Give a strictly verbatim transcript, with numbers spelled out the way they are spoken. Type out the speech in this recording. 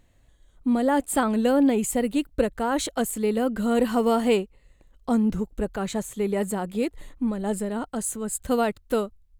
मला चांगलं नैसर्गिक प्रकाश असलेलं घर हवं आहे. अंधुक प्रकाश असलेल्या जागेत मला जरा अस्वस्थ वाटतं.